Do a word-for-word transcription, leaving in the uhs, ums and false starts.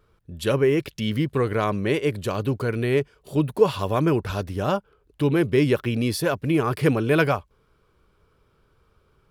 جب ایک T V programme میں ایک جادوگر نے خود کو ہوا میں اٹھا دیا تو میں بے یقینی سے اپنی آنکھیں ملنے لگا۔